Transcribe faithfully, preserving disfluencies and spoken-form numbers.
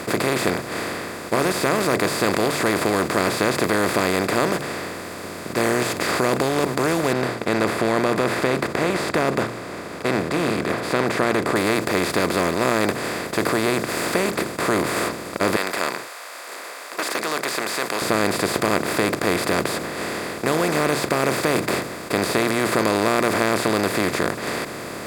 verification. While this sounds like a simple, straightforward process to verify income, there's trouble a-brewing in the form of a fake pay stub. Indeed, some try to create pay stubs online to create fake proof of income. Let's take a look at some simple signs to spot fake pay stubs. Knowing how to spot a fake can save you from a lot of hassle in the future.